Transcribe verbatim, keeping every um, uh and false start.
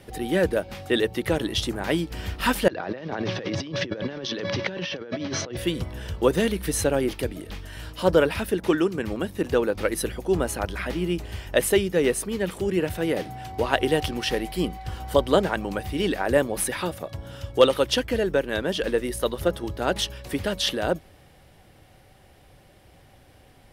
ريادة للابتكار الاجتماعي حفل الإعلان عن الفائزين في برنامج الابتكار الشبابي الصيفي وذلك في السراي الكبير. حضر الحفل كل من ممثل دولة رئيس الحكومة سعد الحريري السيدة ياسمين الخوري رفايال وعائلات المشاركين، فضلا عن ممثلي الإعلام والصحافة. ولقد شكل البرنامج الذي استضافته تاتش في تاتش لاب